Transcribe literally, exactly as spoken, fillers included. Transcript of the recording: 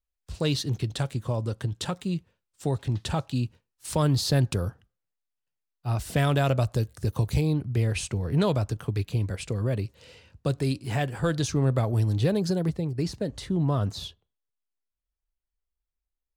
place in Kentucky called the Kentucky for Kentucky Fun Center. Uh, found out about the, the Cocaine Bear story. You know about the Cocaine Bear story already, but they had heard this rumor about Waylon Jennings and everything. They spent two months